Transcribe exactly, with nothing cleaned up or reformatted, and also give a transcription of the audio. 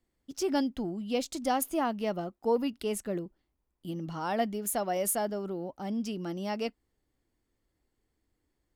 ಈಚಿಗಂತೂ ಎಷ್ಟ್ ಜಾಸ್ತಿ ಆಗ್ಯಾವ ಕೋವಿಡ್ ಕೇಸ್ಗಳು, ಇನ್ ಭಾಳ ದಿವ್ಸ ವಯಸ್ಸಾದವ್ರು ಅಂಜಿ ಮನ್ಯಾಗೇ